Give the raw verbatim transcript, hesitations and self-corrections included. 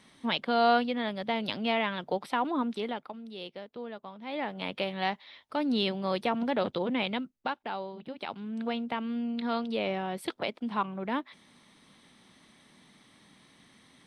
hoạt hơn, cho nên là người ta nhận ra rằng là cuộc sống không chỉ là công việc. Tôi là còn thấy là ngày càng là có nhiều người trong cái độ tuổi này nó bắt đầu chú trọng quan tâm hơn về ờ, sức khỏe tinh thần rồi đó.